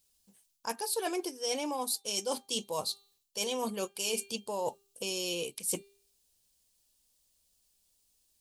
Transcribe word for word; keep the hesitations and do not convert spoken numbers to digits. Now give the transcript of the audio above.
Acá solamente tenemos eh, dos tipos. Tenemos lo que es tipo eh, que se